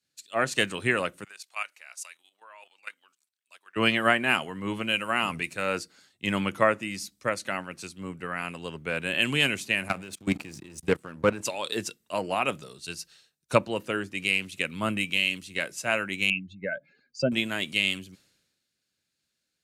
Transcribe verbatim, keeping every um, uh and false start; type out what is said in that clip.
our schedule here, like for this podcast, like we're all like we're like we're doing it right now. We're moving it around because you know McCarthy's press conference has moved around a little bit, and, and we understand how this week is, is different. But it's all it's a lot of those. It's a couple of Thursday games. You got Monday games. You got Saturday games. You got Sunday night games.